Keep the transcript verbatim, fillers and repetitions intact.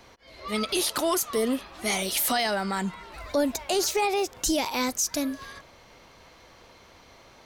Wenn ich groß bin, werde ich Feuerwehrmann. Und ich werde Tierärztin.